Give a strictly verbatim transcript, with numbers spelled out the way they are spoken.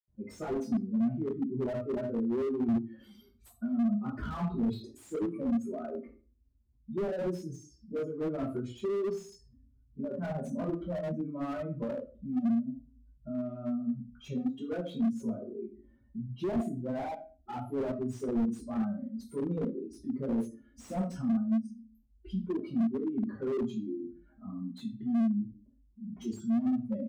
excites me when I hear people who I feel like are really um, accomplished say things like, yeah, this is, wasn't really my first choice, you know, I kind of had some other plans in mind, but, you know, um, changed direction slightly. Just that, I feel like it's so inspiring, for me at least, because sometimes people can really encourage you um, to be just one thing,